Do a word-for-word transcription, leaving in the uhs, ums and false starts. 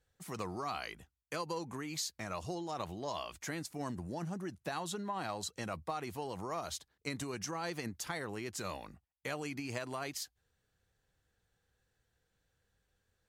For the ride, elbow grease, and a whole lot of love transformed one hundred thousand miles and a body full of rust into a drive entirely its own. L E D headlights,